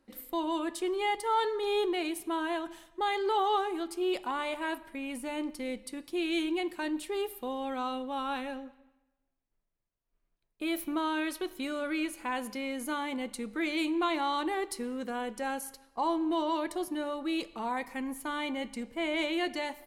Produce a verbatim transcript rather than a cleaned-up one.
Fortune yet on me may smile, my loyalty I have presented to king and country for a while. If Mars with furies has designed to bring my honor to the dust, all mortals know we are consigned to pay a death